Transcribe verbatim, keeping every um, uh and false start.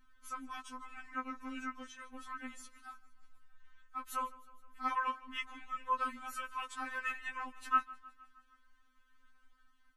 성과 조롱한 이력을 보여줄 것이라고 설명 있습니다. 앞서 바울은 이 군군보다 이것을 더 잘해낼 리가 없지만